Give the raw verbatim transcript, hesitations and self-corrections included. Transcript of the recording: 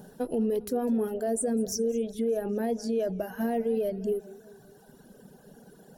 umetoa mwangaza mzuri juu ya maji ya bahari yaliyo